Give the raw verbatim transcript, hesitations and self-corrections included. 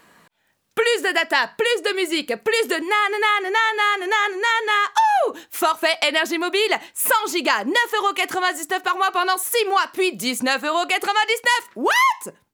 Plus de data, plus de musique, plus de nanananananananana. Ouh! Forfait énergie mobile, cent gigas, neuf euros quatre-vingt-dix-neuf par mois pendant six mois, puis dix-neuf euros quatre-vingt-dix-neuf. What?